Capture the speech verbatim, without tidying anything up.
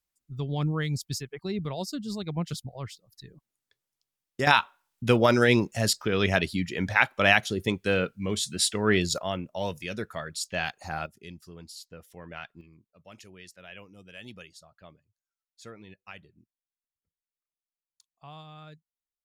the One Ring specifically, but also just like a bunch of smaller stuff too. Yeah. The One Ring has clearly had a huge impact, but I actually think the most of the story is on all of the other cards that have influenced the format in a bunch of ways that I don't know that anybody saw coming. Certainly I didn't. Uh,